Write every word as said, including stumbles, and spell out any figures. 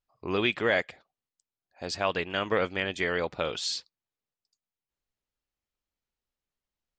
Louis Grech has held a number of managerial posts.